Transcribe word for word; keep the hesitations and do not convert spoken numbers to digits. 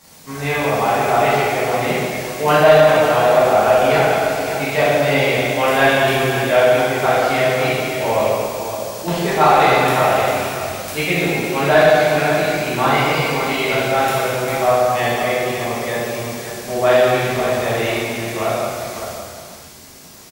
हमने हमारे सारे शिक्षकों ने ऑनलाइन कक्षाओं का सहारा लिया। टीचर ने ऑनलाइन विद्यार्थियों के साथ शेयर की और उसके साथ हमने सारे लेकिन ऑनलाइन शिक्षण की सीमाएँ हैं। मुझे ये लगता है बच्चों के पास पैड की समस्या थी, मोबाइल की समस्या रही।